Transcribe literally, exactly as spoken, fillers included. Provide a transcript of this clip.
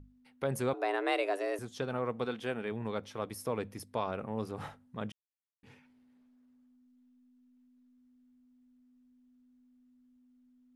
Penso che vabbè, in America se succede una roba del genere, uno caccia la pistola e ti spara, non lo so. Ma